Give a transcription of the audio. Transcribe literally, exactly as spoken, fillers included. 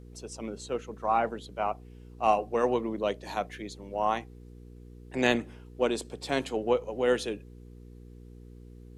to some of the social drivers about uh, where would we like to have trees and why. And then what is potential, what, where is it